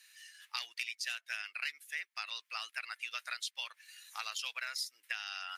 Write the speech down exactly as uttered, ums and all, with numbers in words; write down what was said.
ha utilitzat Renfe per al pla alternatiu de transport a les obres de,